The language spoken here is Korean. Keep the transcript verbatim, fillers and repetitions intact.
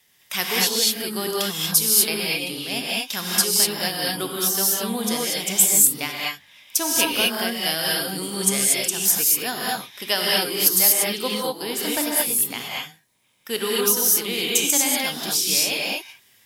가고 싶은 그곳 경주라는 이름의 경주관광 로봇송 응모자를 찾았습니다. 총 백 건 가까운 응모자가 접수됐고요. 그 가운데 우수작 일곱 곡을 선발했습니다. 그 로봇송들을 친절한 경주시에